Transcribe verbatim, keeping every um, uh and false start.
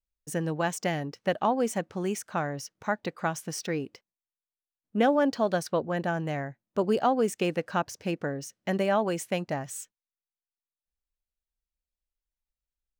in the West End that always had police cars parked across the street. No one told us what went on there, but we always gave the cops papers, and they always thanked us.